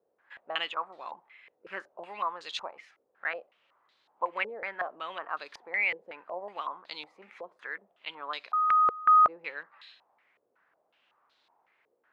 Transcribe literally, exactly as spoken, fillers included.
manage overwhelm, because overwhelm is a choice, right? But when you're in that moment of experiencing overwhelm and you seem flustered and you're like, what do I do here?